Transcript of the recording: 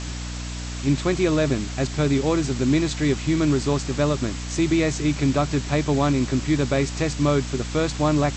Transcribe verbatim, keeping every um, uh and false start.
In twenty eleven, as per the orders of the Ministry of Human Resource Development, C B S E conducted Paper one in computer-based test mode for the first one lakh